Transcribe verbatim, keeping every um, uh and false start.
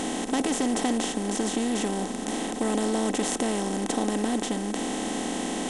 Maggie's intentions, as usual, were on a larger scale than Tom imagined.